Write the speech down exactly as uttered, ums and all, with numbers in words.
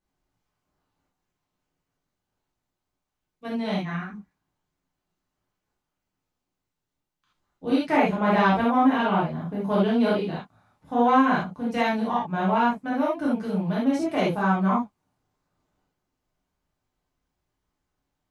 มันเหนื่อยนะอุ้ยไก่ธรรมดาแป้งว่าไม่อร่อยนะเป็นคนเรื่องเยอะอีกอะเพราะว่าคุณแจงนึกออกไหมว่ามันต้องกึ่งกึ่งมันไม่ใช่ไก่ฟาร์มเนาะ